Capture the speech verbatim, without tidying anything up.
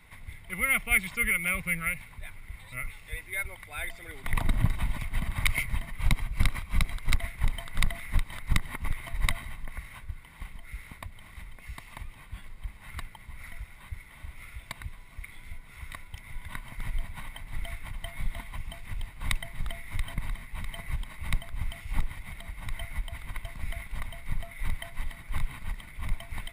If we don't have flags, we still get a medal thing, right? Yeah. All right. And if you have no flags, somebody will do it.